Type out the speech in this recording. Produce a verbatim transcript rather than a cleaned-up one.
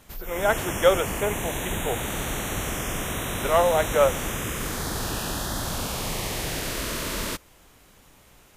So when we actually go to sinful people that aren't like us,